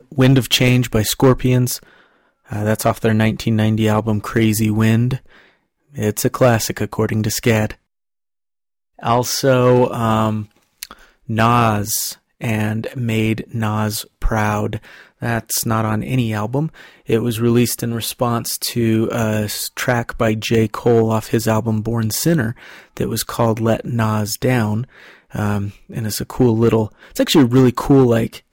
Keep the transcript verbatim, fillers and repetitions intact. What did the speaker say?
Wind of Change by Scorpions. Uh, that's off their nineteen ninety album Crazy Wind. It's a classic according to SCAD. Also, um, Nas and Made Nas Proud. That's not on any album. It was released in response to a track by J. Cole off his album Born Sinner that was called Let Nas Down. Um, and it's a cool little, it's actually a really cool, like,